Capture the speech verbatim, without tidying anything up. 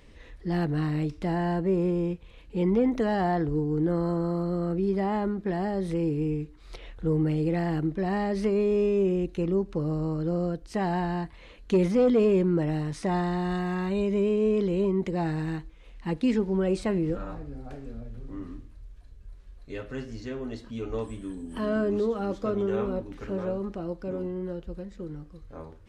La maita ve en d'entra l'uno vidan plaser, lo mai gran plaser che lo podozza, che es de l'embraçar e de l'entrar. Aquí s'ho com l'he sabido. Ah, ah, ah. Mm. E après diseu un espionovi lo... Ah, no, ah, con una cosa un pau, que era una altra cançó. Ah,